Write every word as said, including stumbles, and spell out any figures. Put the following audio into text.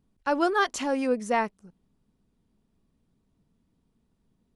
I will not tell you exactly.